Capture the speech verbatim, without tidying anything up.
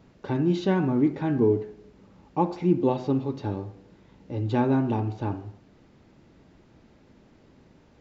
Kanisha Marican Road Oxley Blossom Hotel and Jalan Lam Sam